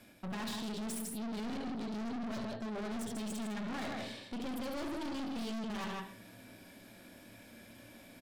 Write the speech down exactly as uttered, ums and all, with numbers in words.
Actually, just you do, you do what the Lord has placed in your heart. Because there wasn't anything that